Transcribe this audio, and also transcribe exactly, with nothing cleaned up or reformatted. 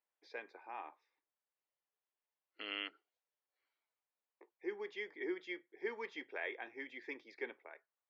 centre half. Mm. Who would you who would you who would you play, and who do you think he's going to play?